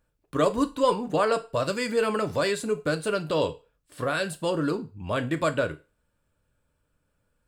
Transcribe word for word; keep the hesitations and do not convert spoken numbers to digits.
ప్రభుత్వం వాళ్ళ పదవీ విరమణ వయసును పెంచడంతో ఫ్రాన్స్ పౌరులు మండిపడ్డారు.